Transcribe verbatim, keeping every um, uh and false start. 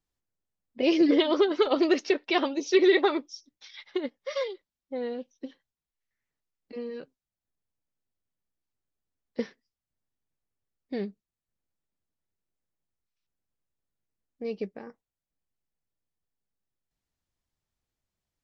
Değil mi? Onu da çok yanlış biliyormuş. Evet. Ee, hı, ne gibi?